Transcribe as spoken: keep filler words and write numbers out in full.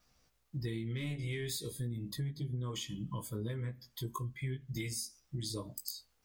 They made use of an intuitive notion of a limit to compute these results.